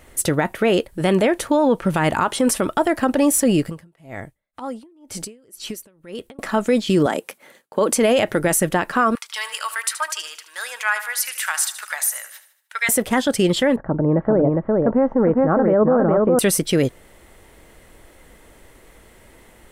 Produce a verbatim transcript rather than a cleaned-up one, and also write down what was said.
direct rate, then their tool will provide options from other companies so you can compare. All you need to do is choose the rate and coverage you like. Quote today at Progressive dot com to join the over twenty-eight million drivers who trust Progressive. Progressive Casualty Insurance Company and affiliate. And affiliate. Comparison rates not available in all states or situations.